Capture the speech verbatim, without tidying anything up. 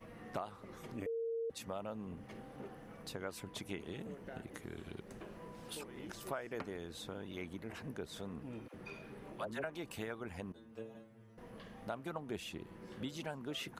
지만은 제가 솔직히 그 X파일에 대해서 얘기를 한 것은 완전하게 개혁을 했는데 남겨놓은 것이 미진한 것이